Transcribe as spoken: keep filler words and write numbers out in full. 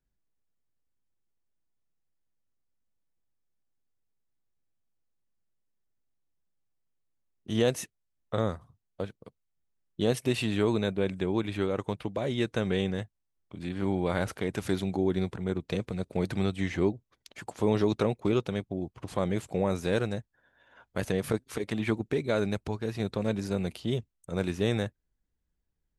E antes. Ah, pode- e antes desse jogo, né, do L D U, eles jogaram contra o Bahia também, né? Inclusive o Arrascaeta fez um gol ali no primeiro tempo, né, com oito minutos de jogo. Ficou, foi um jogo tranquilo também pro, pro Flamengo, ficou um a zero, né? Mas também foi, foi aquele jogo pegado, né? Porque assim, eu tô analisando aqui, analisei, né?